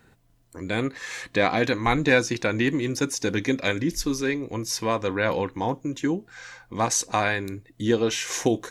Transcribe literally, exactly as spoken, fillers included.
Und dann der alte Mann, der sich da neben ihm sitzt, der beginnt ein Lied zu singen, und zwar The Rare Old Mountain Dew, was ein irisch Folk